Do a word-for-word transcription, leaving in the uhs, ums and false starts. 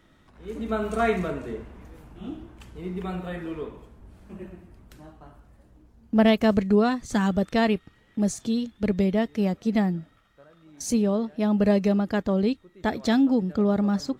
Ini dimantrain Bante. Hmm? Ini dimantrain dulu. Mereka berdua sahabat karib, meski berbeda keyakinan. Siol yang beragama Katolik tak canggung keluar masuk